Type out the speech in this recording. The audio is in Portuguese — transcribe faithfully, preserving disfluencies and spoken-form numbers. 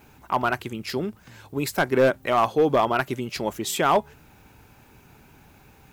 Almanac vinte e um. O Instagram é o arroba Almanac vinte e um oficial.